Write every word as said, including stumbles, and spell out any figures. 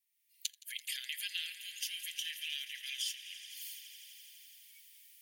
Fi'n canu fyna bob tro fi'n trefo lawr i weld sŵn.